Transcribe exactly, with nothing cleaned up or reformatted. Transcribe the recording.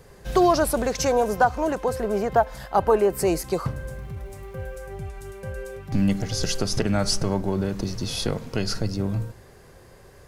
тоже с облегчением вздохнули после визита полицейских. Мне кажется, что с тринадцатого года это здесь все происходило.